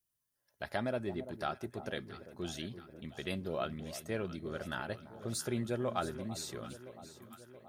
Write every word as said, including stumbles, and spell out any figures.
La Camera dei Deputati potrebbe, così, impedendo al Ministero di governare, costringerlo alle dimissioni.